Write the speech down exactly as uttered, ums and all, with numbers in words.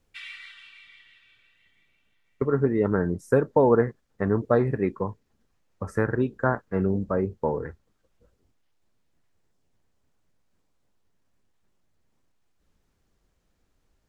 ¿Qué preferirías, Melanie? ¿Ser pobre en un país rico o ser rica en un país pobre?